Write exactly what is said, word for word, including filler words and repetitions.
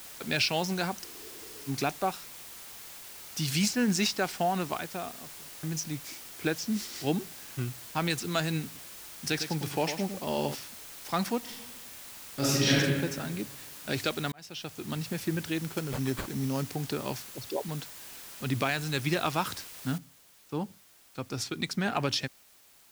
mehr Chancen gehabt. Und Gladbach, die wieseln sich da vorne weiter auf den Champions League Plätzen rum, hm. haben jetzt immerhin sechs, sechs Punkte Vorsprung, Vorsprung auf Frankfurt, was die Champions League Plätze angeht. Ich glaube, in der Meisterschaft wird man nicht mehr viel mitreden können. Da sind jetzt irgendwie neun Punkte auf, auf Dortmund. Und die Bayern sind ja wieder erwacht. Ne? So. Ich glaube, das wird nichts mehr. Aber Champions